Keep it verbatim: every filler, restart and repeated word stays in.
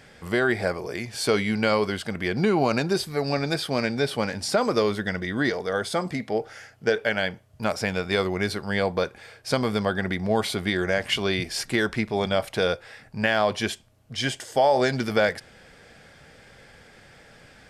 very heavily. So you know there's going to be a new one, and this one, and this one, and this one, and some of those are going to be real. There are some people that, and I'm not saying that the other one isn't real, but some of them are going to be more severe and actually scare people enough to now just just fall into the vaccine.